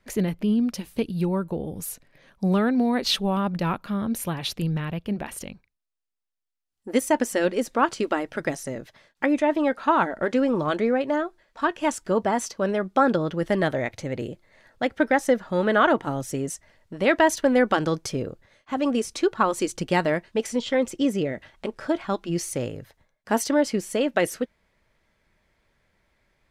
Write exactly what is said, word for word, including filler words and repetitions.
and a theme to fit your goals. Learn more at schwab.com slash thematic investing. This episode is brought to you by Progressive. Are you driving your car or doing laundry right now? Podcasts go best when they're bundled with another activity. Like Progressive home and auto policies, they're best when they're bundled too. Having these two policies together makes insurance easier and could help you save. Customers who save by switching